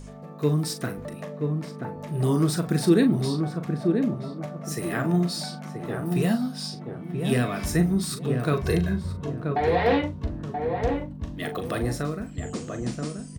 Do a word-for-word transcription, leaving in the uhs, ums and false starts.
constante, constante. No nos apresuremos, no nos apresuremos. No nos apresuremos. Seamos, seamos confiados, confiados y avancemos con, y cautela, con cautela. ¿Me acompañas ahora? ¿Me acompañas ahora?